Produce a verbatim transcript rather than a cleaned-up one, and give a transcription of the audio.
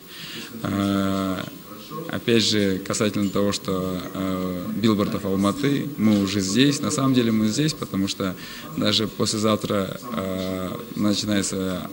Опять же, касательно того, что э, билбордов Алматы, мы уже здесь. На самом деле мы здесь, потому что даже послезавтра э, начинается